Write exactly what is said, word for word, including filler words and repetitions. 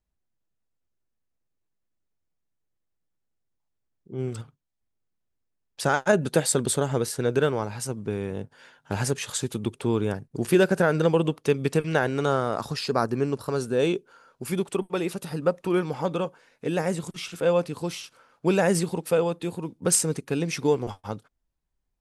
مم. ساعات بتحصل بصراحة، بس نادرا، وعلى حسب على حسب شخصية الدكتور يعني. وفي دكاترة عندنا برضو بت- بتمنع ان انا اخش بعد منه بخمس دقايق. وفي دكتور بلاقيه فاتح الباب طول المحاضرة، اللي عايز يخش في اي وقت يخش، واللي عايز يخرج في اي وقت يخرج، بس ما تتكلمش جوه المحاضرة.